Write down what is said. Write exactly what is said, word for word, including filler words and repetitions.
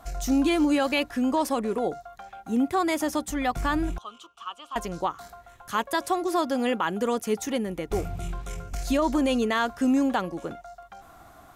중개무역의 근거 서류로 인터넷에서 출력한 건축 자재 사진과 가짜 청구서 등을 만들어 제출했는데도 기업은행이나 금융당국은